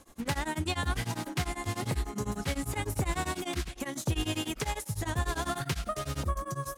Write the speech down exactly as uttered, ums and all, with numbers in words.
나녀하는 모든 상상은 현실이 됐어.